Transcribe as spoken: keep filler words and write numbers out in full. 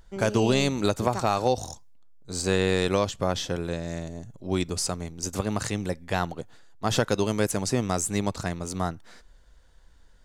כדורים לטווח הארוך, זה לא השפעה של וויד או סמים, זה דברים אחרים לגמרי. מה שהכדורים בעצם עושים, הם מאזנים אותך עם הזמן.